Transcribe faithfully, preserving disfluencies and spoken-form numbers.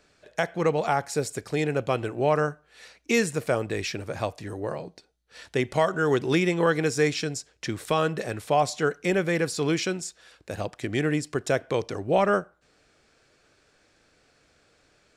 Equitable access to clean and abundant water is the foundation of a healthier world. They partner with leading organizations to fund and foster innovative solutions that help communities protect both their water